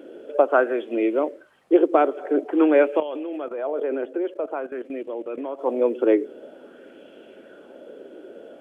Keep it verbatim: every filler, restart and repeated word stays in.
passagens de nível. E repare-se que, que não é só numa delas, é nas três passagens de nível da nossa União de Freguesia.